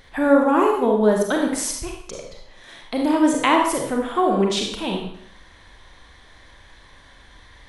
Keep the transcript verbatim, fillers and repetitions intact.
Her arrival was unexpected, and I was absent from home when she came.